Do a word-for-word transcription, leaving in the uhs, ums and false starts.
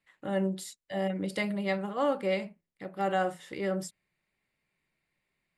Und ähm, ich denke nicht einfach, oh, okay, ich habe gerade auf ihrem